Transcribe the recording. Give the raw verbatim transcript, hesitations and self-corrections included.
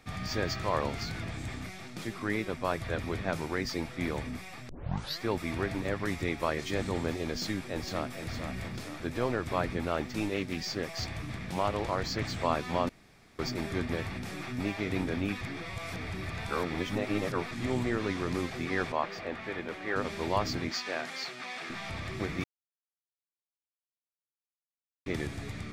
says Carls. To create a bike that would have a racing feel, still be ridden every day by a gentleman in a suit and tie. The donor bike in nineteen eighty-six, model R sixty-five model, was in good nick, negating the need. Fuel merely removed the airbox and fitted a pair of velocity stacks. With the